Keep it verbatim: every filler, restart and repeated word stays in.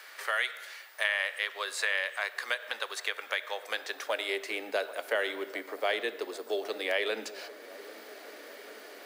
Ferry. Uh, it was uh, a commitment that was given by government in twenty eighteen that a ferry would be provided. There was a vote on the island.